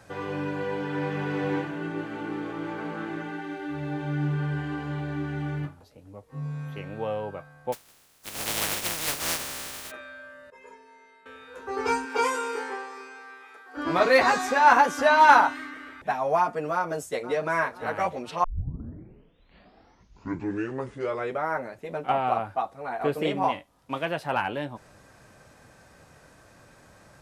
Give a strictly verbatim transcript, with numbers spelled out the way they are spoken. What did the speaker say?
เสียงแบบเสียงเวิร์ลแบบพวกมาเรฮัชชาฮัชชาแต่ว่าเป็นว่ามันเสียงเยอะมากแล้วก็ผมชอบคือตัวนี้มันคืออะไรบ้างอ่ะที่มันปรับปรับปรับทั้งหลายเอาตรงนี้พอมันก็จะฉลาดเรื่องของ